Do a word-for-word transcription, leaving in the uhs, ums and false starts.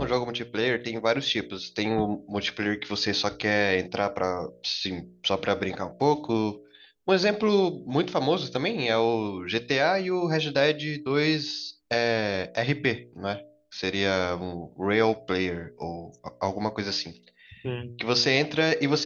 jogo multiplayer tem vários tipos. Tem o multiplayer que você só quer entrar pra, sim, só pra brincar um pouco. Um exemplo muito famoso também é o G T A e o Red Dead dois é, R P, né? Seria um Real Player ou a- alguma coisa assim. Sim. Que você entra e você